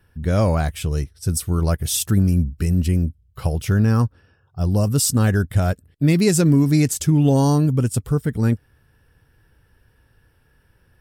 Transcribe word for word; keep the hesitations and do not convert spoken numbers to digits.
go, actually, since we're like a streaming binging culture now. I love the Snyder Cut. Maybe as a movie it's too long, but it's a perfect length.